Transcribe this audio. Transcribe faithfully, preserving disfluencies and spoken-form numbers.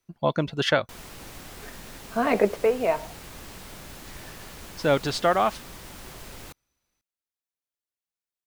welcome to the show. Hi, good to be here. So to start off,